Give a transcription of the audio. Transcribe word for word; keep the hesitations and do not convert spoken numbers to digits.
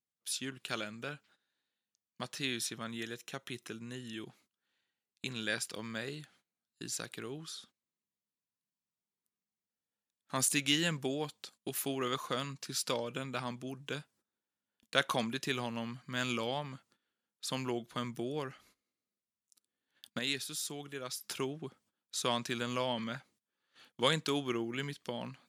julkalender. Matteus evangeliet kapitel nio. Inläst av mig, Isak Ros. Han steg i en båt och for över sjön till staden där han bodde. Där kom det till honom med en lam som låg på en bår. När Jesus såg deras tro sa han till den lame: Var inte orolig, mitt barn,